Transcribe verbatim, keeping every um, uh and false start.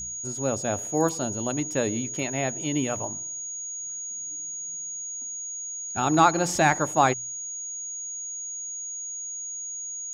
as well. So I have four sons, and let me tell you, you can't have any of them. I'm not going to sacrifice